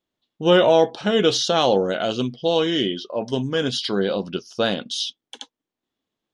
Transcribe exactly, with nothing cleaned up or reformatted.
They are paid a salary as employees of the Ministry of Defence.